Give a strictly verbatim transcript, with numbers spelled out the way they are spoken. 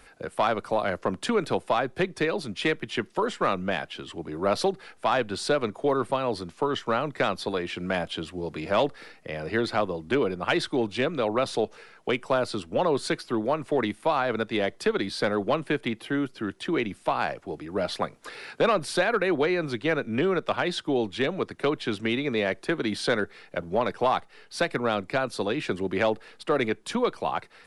At five o'clock, from two until five, Pigtails and championship first-round matches will be wrestled. Five to seven quarterfinals and first-round consolation matches will be held. And here's how they'll do it. In the high school gym, they'll wrestle weight classes one oh six through one forty-five, and at the Activity Center, one fifty-two through two eighty-five will be wrestling. Then on Saturday, weigh-ins again at noon at the high school gym with the coaches meeting in the Activity Center at one o'clock. Second-round consolations will be held starting at two o'clock.